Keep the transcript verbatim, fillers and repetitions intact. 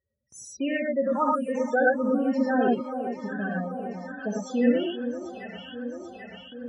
Spirits that haunt you start moving tonight. Just hear me?